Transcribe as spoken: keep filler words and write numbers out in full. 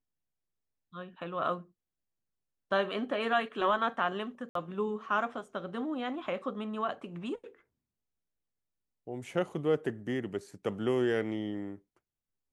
طيب حلو قوي. طيب انت ايه رأيك لو انا اتعلمت تابلو هعرف استخدمه؟ يعني هياخد مني وقت كبير؟ ومش هياخد وقت كبير، بس تابلو يعني